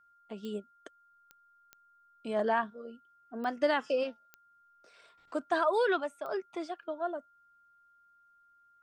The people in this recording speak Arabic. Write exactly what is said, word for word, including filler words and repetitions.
اكيد. يا لهوي، امال طلع في ايه؟ كنت هقوله بس قلت شكله غلط.